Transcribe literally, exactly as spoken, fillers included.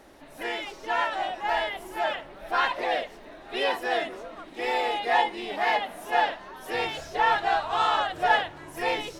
Sichere Plätze, fackelt, wir sind gegen die Hetze. Sichere Orte, sichere